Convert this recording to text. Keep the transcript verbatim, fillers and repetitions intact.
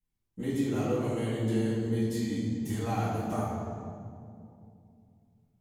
méjìlá lọ́nà mẹ́rin jẹ́ méjìdínláàádọ́ta.